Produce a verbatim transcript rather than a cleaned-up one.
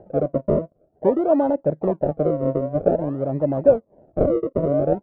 கூறப்பட்டு கொடூரமான தற்கொலை தாக்குதல் என்ற விசாரணையின் ஒரு அங்கமாக